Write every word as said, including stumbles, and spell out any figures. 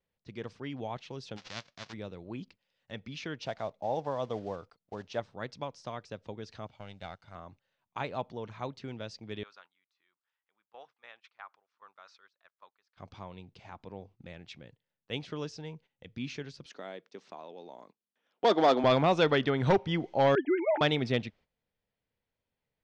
to get a free watch list from Jeff every other week. And be sure to check out all of our other work where Jeff writes about stocks at focus compounding dot com. I upload how-to investing videos on YouTube, and we both manage capital for investors at Focus Compounding Capital Management. Thanks for listening, and be sure to subscribe to follow along. Welcome, welcome, welcome. How's everybody doing? Hope you are doing well. My name is Andrew.